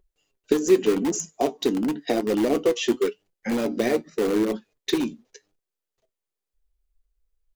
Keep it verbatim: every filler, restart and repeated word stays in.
Fizzy drinks often have a lot of sugar and are bad for your teeth.